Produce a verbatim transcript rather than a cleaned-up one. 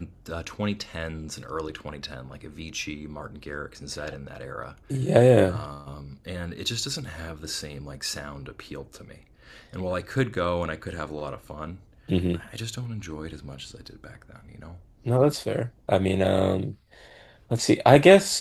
uh, twenty tens and early twenty ten, like Avicii, Martin Garrix, and Zedd in that era. Yeah, yeah. Um, and it just doesn't have the same like sound appeal to me. And while I could go and I could have a lot of fun, hmm I just don't enjoy it as much as I did back then, you know? No, that's fair. I mean, um, let's see. I guess.